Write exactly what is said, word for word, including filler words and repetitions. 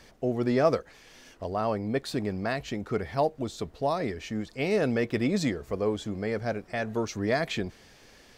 over the other. Allowing mixing and matching could help with supply issues and make it easier for those who may have had an adverse reaction.